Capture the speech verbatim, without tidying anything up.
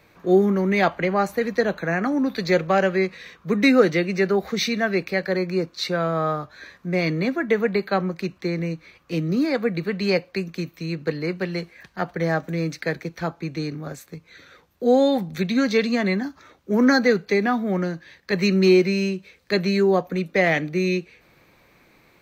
ਉਹ ਹੁਣ ਉਹਨੇ ਆਪਣੇ ਵਾਸਤੇ ਵੀ ਤੇ ਰੱਖਣਾ ਹੈ ਨਾ, ਉਹਨੂੰ ਤਜਰਬਾ ਰਵੇ। ਬੁੱਢੀ ਹੋ ਜਾਏਗੀ ਜਦੋਂ ਖੁਸ਼ੀ ਨਾਲ ਵੇਖਿਆ ਕਰੇਗੀ, ਅੱਛਾ ਮੈਂ ਇੰਨੇ ਵੱਡੇ ਵੱਡੇ ਕੰਮ ਕੀਤੇ ਨੇ, ਇੰਨੀ ਵੱਡੀ ਵੱਡੀ ਐਕਟਿੰਗ ਕੀਤੀ, ਬੱਲੇ ਬੱਲੇ, ਆਪਣੇ ਆਪ ਨੂੰ ਇੰਜ ਕਰਕੇ ਥਾਪੀ ਦੇਣ ਵਾਸਤੇ। ਉਹ ਵੀਡੀਓ ਜਿਹੜੀਆਂ ਨੇ ਨਾ ਉਹਨਾਂ ਦੇ ਉੱਤੇ ਨਾ ਹੁਣ ਕਦੀ ਮੇਰੀ, ਕਦੀ ਉਹ ਆਪਣੀ ਭੈਣ ਦੀ,